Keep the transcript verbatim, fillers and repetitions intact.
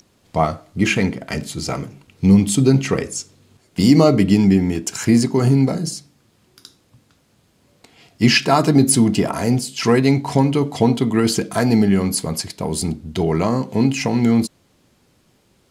ein paar Geschenke einzusammeln. Nun zu den Trades. Wie immer beginnen wir mit Risikohinweis. Ich starte mit C U T eins Trading-Konto, Kontogröße eine Million zwanzigtausend Dollar und schauen wir uns